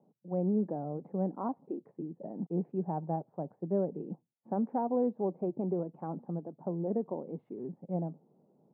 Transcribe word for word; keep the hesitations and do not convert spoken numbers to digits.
when you go to an off-peak season, if you have that flexibility. Some travelers will take into account some of the political issues in a